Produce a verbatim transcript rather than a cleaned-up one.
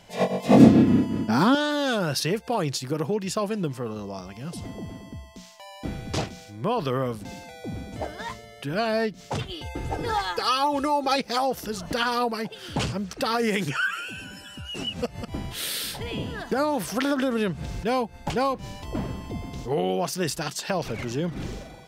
Ah, save points. You got to hold yourself in them for a little while, I guess. Mother of... Day. Oh no, my health is down. I, I'm dying. No, no, no. Oh, what's this? That's health, I presume.